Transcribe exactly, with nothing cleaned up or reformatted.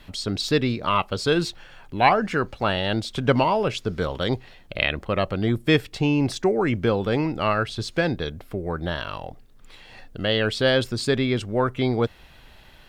some city offices, larger plans to demolish the building and put up a new fifteen-story building are suspended for now. The mayor says the city is working with